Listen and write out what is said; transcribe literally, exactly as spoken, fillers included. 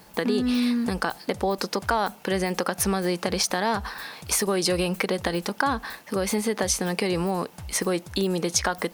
たり、うん、なんかレポートとかプレゼントがつまずいたりしたらすごい助言くれたりとか、すごい先生たちとの距離もすごいいい意味で近く